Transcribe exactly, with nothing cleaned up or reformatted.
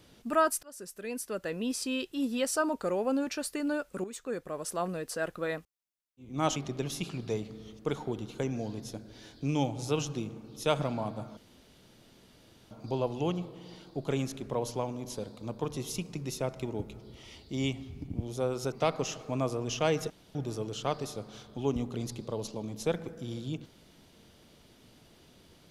братства, сестринства та місії і є самокерованою частиною Руської православної церкви. Наш діти для всіх людей приходять, хай моляться, але завжди ця громада була в лоні Української православної церкви на протязі всіх тих десятків років. І за, за, також вона залишається, буде залишатися в лоні Української православної церкви і її